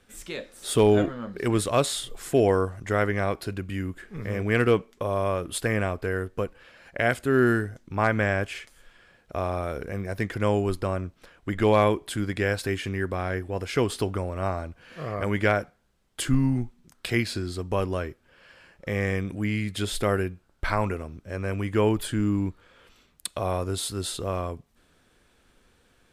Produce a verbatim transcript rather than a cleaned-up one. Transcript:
Skits. So it was us four driving out to Dubuque, mm-hmm. and we ended up uh, staying out there. But after my match, uh, and I think Kanoa was done, we go out to the gas station nearby while the show's still going on, uh-huh. and we got two cases of Bud Light, and we just started pounding them. And then we go to uh, this this uh,